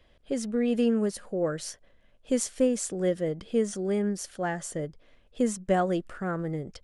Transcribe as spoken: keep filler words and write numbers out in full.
His breathing was hoarse, his face livid, his limbs flaccid, his belly prominent,